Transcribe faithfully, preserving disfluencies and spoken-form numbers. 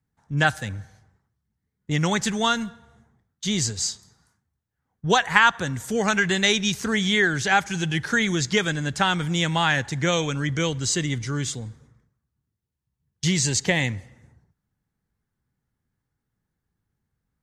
Nothing. The Anointed One, Jesus. What happened four hundred eighty-three years after the decree was given in the time of Nehemiah to go and rebuild the city of Jerusalem? Jesus came.